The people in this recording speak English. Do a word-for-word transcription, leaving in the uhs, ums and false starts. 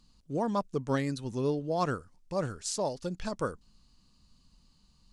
Warm up the brains with a little water, butter, salt, and pepper.